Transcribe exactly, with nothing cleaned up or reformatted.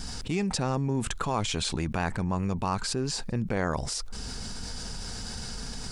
He and Tom moved cautiously back among the boxes and barrels.